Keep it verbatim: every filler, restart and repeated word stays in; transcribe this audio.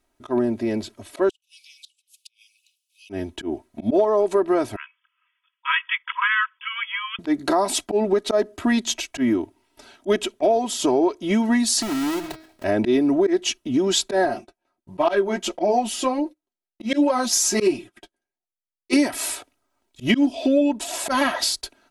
Corinthians, First Corinthians fifteen and two. Moreover, brethren, I declare to you the gospel which I preached to you, which also you received, and in which you stand, by which also you are saved, if you hold fast